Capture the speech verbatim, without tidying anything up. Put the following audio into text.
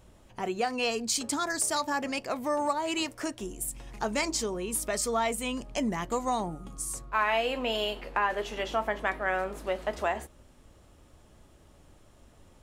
At a young age, she taught herself how to make a variety of cookies, eventually specializing in macarons. I make uh, the traditional French macarons with a twist.